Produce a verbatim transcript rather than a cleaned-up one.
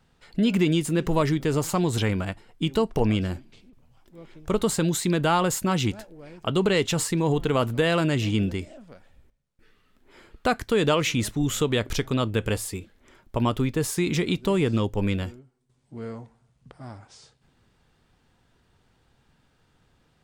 Nikdy nic nepovažujte za samozřejmé, i to pomine. Proto se musíme dále snažit a dobré časy mohou trvat déle než jindy. Tak to je další způsob, jak překonat depresi. Pamatujte si, že i to jednou pomine.